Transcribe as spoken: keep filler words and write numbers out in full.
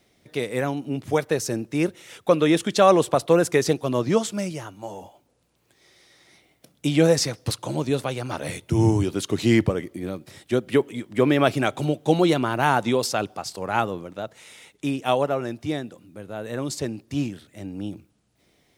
que era un, un fuerte sentir. Cuando yo escuchaba a los pastores que decían, cuando Dios me llamó, y yo decía, pues ¿cómo Dios va a llamar? Hey, tú, yo te escogí para que, you know, yo, yo, yo, yo me imaginaba ¿cómo, cómo llamará a Dios al pastorado, verdad? Y ahora lo entiendo, verdad, era un sentir en mí.